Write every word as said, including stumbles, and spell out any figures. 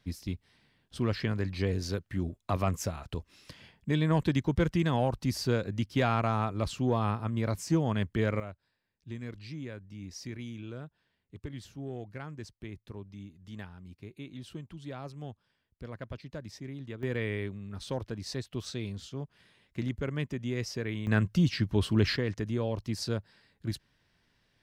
sulla scena del jazz più avanzato. Nelle note di copertina Ortis dichiara la sua ammirazione per l'energia di Cyril e per il suo grande spettro di dinamiche e il suo entusiasmo per la capacità di Cyril di avere una sorta di sesto senso che gli permette di essere in anticipo sulle scelte di Ortis rispetto